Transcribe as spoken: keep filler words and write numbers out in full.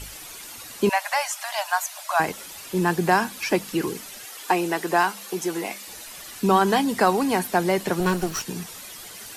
Иногда история нас пугает, иногда шокирует, а иногда удивляет. Но она никого не оставляет равнодушными.